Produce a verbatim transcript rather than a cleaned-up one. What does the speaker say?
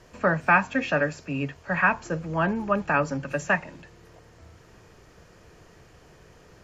for a faster shutter speed, perhaps of one one-thousandth of a second.